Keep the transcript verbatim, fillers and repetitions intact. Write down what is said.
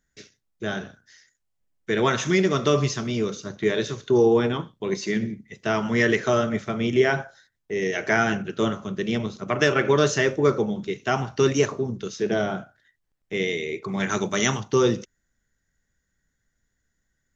Claro. Pero bueno, yo me vine con todos mis amigos a estudiar, eso estuvo bueno, porque si bien estaba muy alejado de mi familia, eh, acá entre todos nos conteníamos. Aparte recuerdo esa época como que estábamos todo el día juntos, era eh, como que nos acompañamos todo el